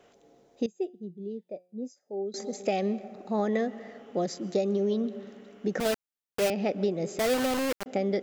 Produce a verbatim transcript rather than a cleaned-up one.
He said he believed that Miss Ho's stamp honour was genuine because there had been a ceremony attended